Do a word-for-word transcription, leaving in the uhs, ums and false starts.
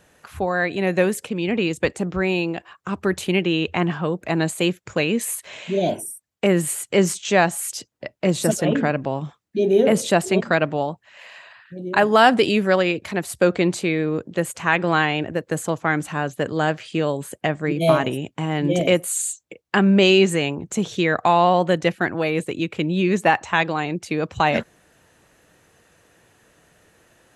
for, you know, those communities, but to bring opportunity and hope and a safe place yes. is, is just, is just okay. incredible. It is. It's just it incredible. It I love that you've really kind of spoken to this tagline that Thistle Farms has, that love heals everybody. Yes. And yes. it's amazing to hear all the different ways that you can use that tagline to apply it